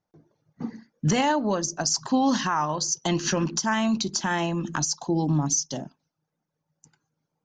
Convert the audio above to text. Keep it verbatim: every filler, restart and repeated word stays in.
There was a schoolhouse and from time to time a schoolmaster.